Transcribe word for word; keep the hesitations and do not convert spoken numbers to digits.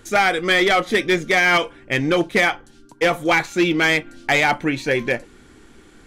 Excited, man. Y'all check this guy out. And no cap, F Y C, man. Hey, I appreciate that.